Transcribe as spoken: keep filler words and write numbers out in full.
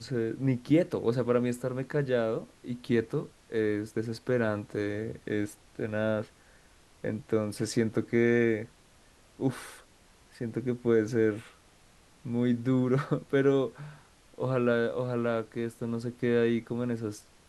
sé, ni quieto. O sea, para mí estarme callado y quieto es desesperante, es tenaz. Entonces siento que, uff, siento que puede ser muy duro, pero ojalá, ojalá que esto no se quede ahí como en esas